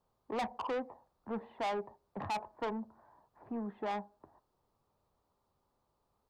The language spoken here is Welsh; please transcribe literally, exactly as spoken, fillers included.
Lecwydd, Rwsiaidd, Uchafswm, Ffiwsia,